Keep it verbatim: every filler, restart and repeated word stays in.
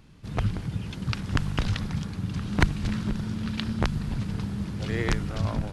Hare Rama.